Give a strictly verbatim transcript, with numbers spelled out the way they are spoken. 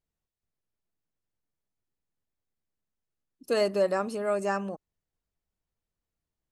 对对，凉皮、肉夹馍。